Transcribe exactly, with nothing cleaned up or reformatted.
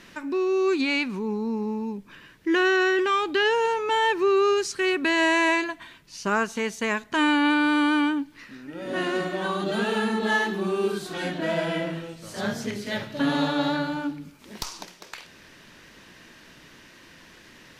Barbouillez-vous, le lendemain vous serez belle, ça c'est certain. Le lendemain vous serez belle, ça c'est certain.